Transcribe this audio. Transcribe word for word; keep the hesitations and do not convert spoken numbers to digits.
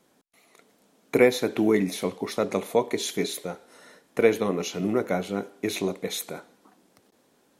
Tres atuells al costat del foc és festa; tres dones en una casa és la pesta.